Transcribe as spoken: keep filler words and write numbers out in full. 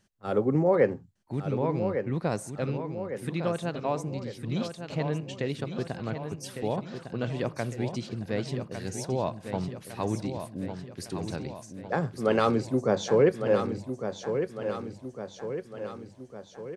Hallo, guten Morgen. Guten Hallo, Morgen, guten Morgen. Lukas. Guten ähm, Morgen. Für die Lukas, Leute da draußen, die dich nicht Leute kennen, stell dich doch bitte einmal kurz vor. Und natürlich auch ganz wichtig, in welchem Ressort vom V D F U bist du unterwegs? Ja, mein Name ist Lukas Scholb. Mein Name ist Lukas Scholb. Mein Name ist Lukas Scholb. Mein Name ist Lukas Scholb.